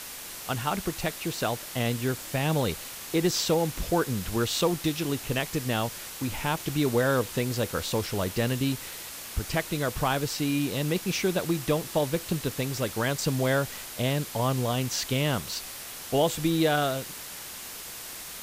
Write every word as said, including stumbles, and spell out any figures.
on how to protect yourself and your family. It is so important. We're so digitally connected now. We have to be aware of things like our social identity, protecting our privacy, and making sure that we don't fall victim to things like ransomware and online scams. We'll also be uh,